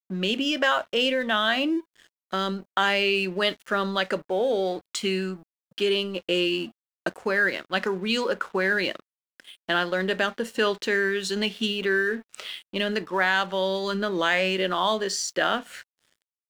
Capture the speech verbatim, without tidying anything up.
maybe about eight or nine, um, I went from like a bowl to getting a aquarium, like a real aquarium. And I learned about the filters and the heater, you know, and the gravel and the light and all this stuff.